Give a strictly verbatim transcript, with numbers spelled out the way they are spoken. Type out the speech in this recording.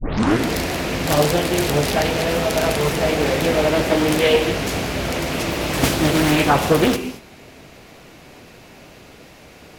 Thousand की बहुत सारी कलर वगैरह बहुत सारी वैरायटी वगैरह सब मिल जाएगी। इसमें एक आपको भी